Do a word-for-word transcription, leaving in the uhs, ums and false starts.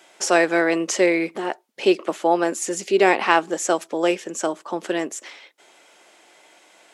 over into that peak performance is if you don't have the self-belief and self-confidence